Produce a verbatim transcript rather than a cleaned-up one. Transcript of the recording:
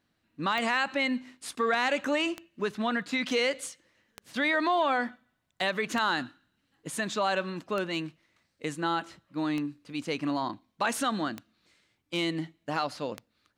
Might happen sporadically with one or two kids, three or more every time. Essential item of clothing is not going to be taken along by someone in the household.